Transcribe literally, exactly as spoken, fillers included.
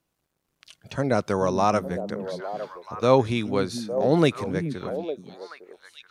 It turned out there were a lot of victims. Although he was only convicted of